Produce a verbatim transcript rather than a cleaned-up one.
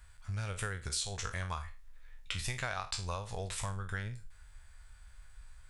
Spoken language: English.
I'm not a very good soldier, am I? Do you think I ought to love old Farmer Green?"